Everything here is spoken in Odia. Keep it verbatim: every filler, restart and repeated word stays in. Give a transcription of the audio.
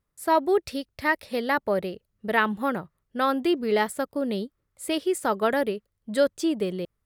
ସବୁ ଠିକ୍‌ଠାକ୍ ହେଲା ପରେ, ବ୍ରାହ୍ମଣ ନନ୍ଦିବିଳାସକୁ ନେଇ, ସେହି ଶଗଡ଼ରେ ଯୋଚିଦେଲେ ।